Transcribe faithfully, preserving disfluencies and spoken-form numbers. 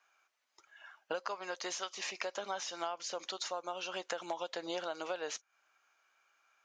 La communauté scientifique internationale semble toutefois majoritairement retenir la nouvelle espèce.